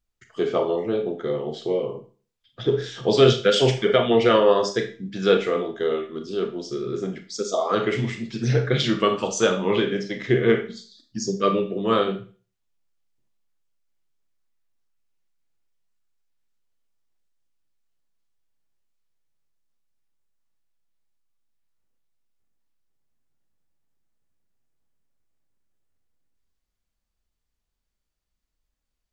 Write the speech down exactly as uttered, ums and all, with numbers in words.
Je préfère manger, donc euh, en soi. euh, En soi, j'ai de la chance, je préfère manger un, un steak qu'une pizza, tu vois. Donc, euh, je me dis, euh, bon, ça, ça, du coup, ça sert à rien que je mange une pizza, quoi. Je vais pas me forcer à manger des trucs euh, qui sont pas bons pour moi.